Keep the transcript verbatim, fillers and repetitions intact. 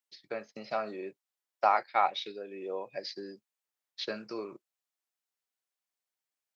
是更倾向于打卡式的旅游，还是深度